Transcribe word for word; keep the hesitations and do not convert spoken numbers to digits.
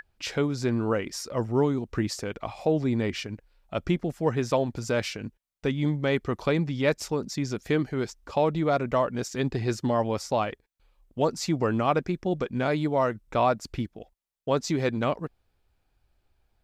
chosen race, a royal priesthood, a holy nation, a people for his own possession, that you may proclaim the excellencies of him who has called you out of darkness into his marvelous light. Once you were not a people, but now you are God's people. Once you had not